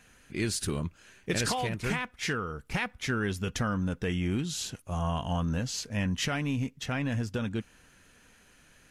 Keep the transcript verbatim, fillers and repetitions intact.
is to him. It's called Cantor. capture. Capture is the term that they use uh, on this, and China, China has done a good